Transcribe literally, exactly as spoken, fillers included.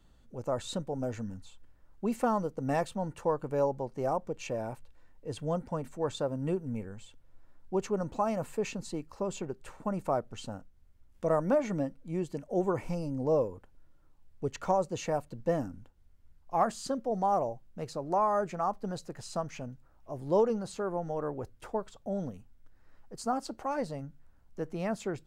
with our simple measurements. We found that the maximum torque available at the output shaft is one point four seven newton meters, which would imply an efficiency closer to twenty-five percent. But our measurement used an overhanging load, which caused the shaft to bend. Our simple model makes a large and optimistic assumption of loading the servo motor with torques only. It's not surprising that the answer is